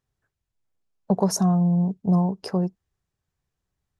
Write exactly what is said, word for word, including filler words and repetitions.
お子さんの教育